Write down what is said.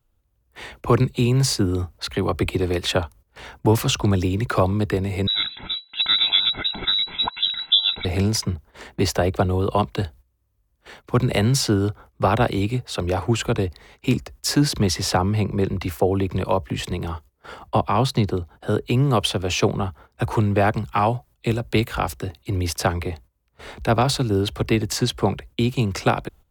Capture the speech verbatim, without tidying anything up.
På den ene side, skriver Birgitte Welcher, hvorfor skulle Malene komme med denne hændelsen, hvis der ikke var noget om det? På den anden side var der ikke, som jeg husker det, helt tidsmæssig sammenhæng mellem de foreliggende oplysninger, og afsnittet havde ingen observationer, der kunne hverken af- eller bekræfte en mistanke. Der var således på dette tidspunkt ikke en klar